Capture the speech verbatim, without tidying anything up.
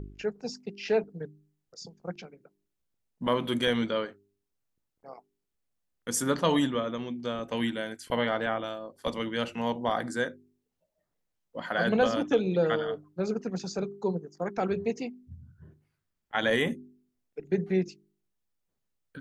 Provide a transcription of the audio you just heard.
شفت سكتشات منه بس ما اتفرجتش عليه لا. برضه جامد أوي. اه بس ده طويل بقى، ده مدة طويلة يعني تتفرج عليه على فترة كبيرة عشان هو أربع أجزاء طب وحلقات بقى بمناسبة ال تلاتين حلقة. بمناسبة المسلسلات الكوميدي اتفرجت على البيت بيتي؟ على إيه؟ البيت بيتي